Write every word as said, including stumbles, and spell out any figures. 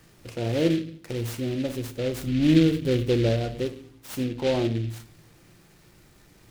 Rafael creció en los Estados Unidos desde la edad de cinco años.